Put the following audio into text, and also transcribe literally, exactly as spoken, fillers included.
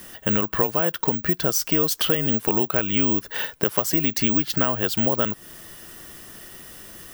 and will provide computer skills training for local youth. The facility, which now has more than